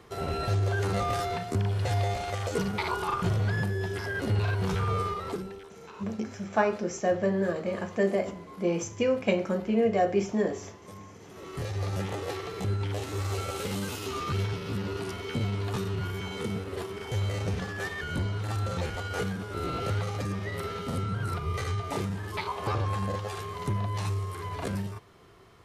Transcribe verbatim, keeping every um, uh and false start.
five to seven, uh, then after that they still can continue their business.